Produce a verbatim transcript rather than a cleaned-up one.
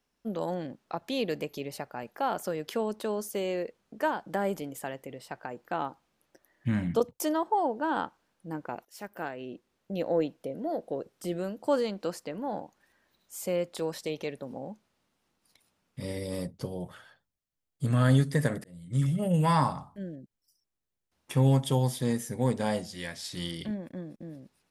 どんどんアピールできる社会か、そういう協調性が大事にされてる社会か、うん。どっちの方がなんか社会においてもこう自分個人としても成長していけると思えっと、今言ってたみたいに、日本はう？うん協調性すごい大事やし、うんうんうん